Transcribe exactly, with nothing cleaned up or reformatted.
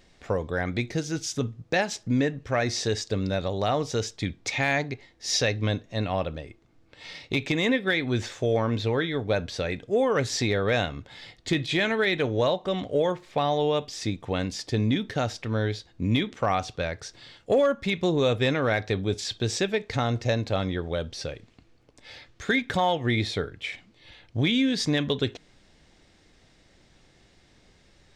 program because it's the best mid-price system that allows us to tag, segment, and automate. It can integrate with Forms or your website or a C R M to generate a welcome or follow-up sequence to new customers, new prospects, or people who have interacted with specific content on your website. Pre-call research. We use Nimble to